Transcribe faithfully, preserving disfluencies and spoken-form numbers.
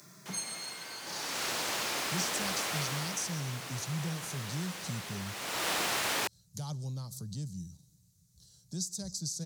This text is not saying if you don't forgive people, God will not forgive you. This text is saying